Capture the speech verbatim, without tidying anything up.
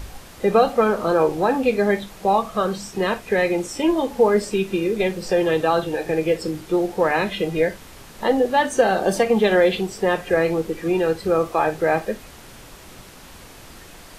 They both run on a one gigahertz Qualcomm Snapdragon single-core C P U. Again, for seventy-nine dollars, you're not going to get some dual-core action here. And that's a, a second-generation Snapdragon with Adreno two oh five graphic.